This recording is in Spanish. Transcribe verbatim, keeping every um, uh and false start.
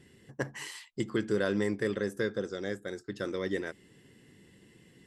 y culturalmente el resto de personas están escuchando vallenato.